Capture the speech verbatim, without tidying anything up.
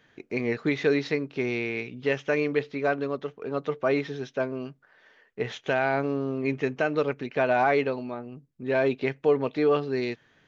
En el juicio dicen que ya están investigando en otros, en otros países, están, están intentando replicar a Iron Man, ya, y que es por motivos de